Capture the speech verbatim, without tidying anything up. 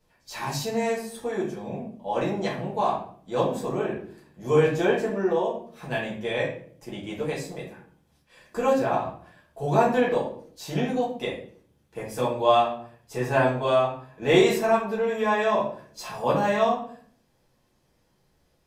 자신의 소유 중 어린 양과 염소를 유월절 제물로 하나님께 드리기도 했습니다. 그러자 고관들도 즐겁게 백성과 제사장과 레위 사람들을 위하여 자원하여